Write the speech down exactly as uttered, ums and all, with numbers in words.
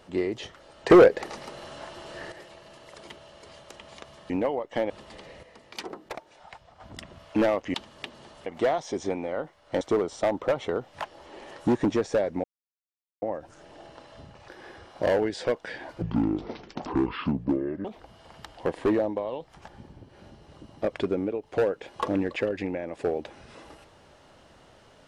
gauge to it. You know what kind of... Now if you have gases in there and still is some pressure, you can just add more. more. Always hook the pressure bottle or Freon bottle up to the middle port on your charging manifold.